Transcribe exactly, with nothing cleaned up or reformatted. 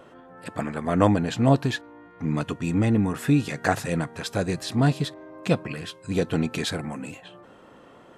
επαναλαμβανόμενες νότες, μηματοποιημένη μορφή για κάθε ένα από τα στάδια της μάχης και απλές διατονικές αρμονίες.